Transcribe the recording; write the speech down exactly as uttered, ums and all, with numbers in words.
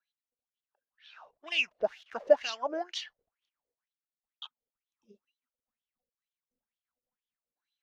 Wait, the, the Fifth Element?